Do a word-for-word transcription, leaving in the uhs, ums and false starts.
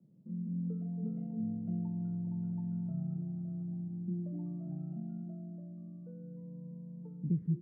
Deja